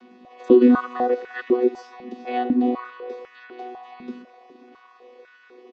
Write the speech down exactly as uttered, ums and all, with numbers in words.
fully automatic airplanes, and more.